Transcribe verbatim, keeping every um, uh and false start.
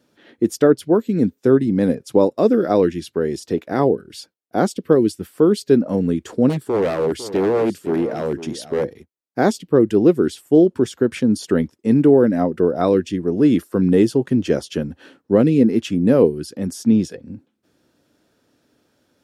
It starts working in thirty minutes, while other allergy sprays take hours. Astepro is the first and only twenty-four hour steroid-free allergy spray. Astepro delivers full prescription-strength indoor and outdoor allergy relief from nasal congestion, runny and itchy nose, and sneezing.